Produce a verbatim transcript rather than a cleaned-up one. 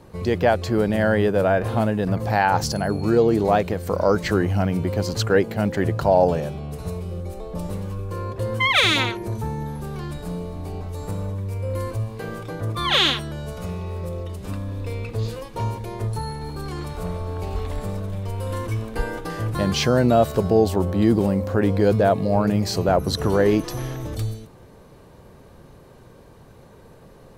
Dick out to an area that I'd hunted in the past, and I really like it for archery hunting because it's great country to call in. And sure enough, the bulls were bugling pretty good that morning, so that was great.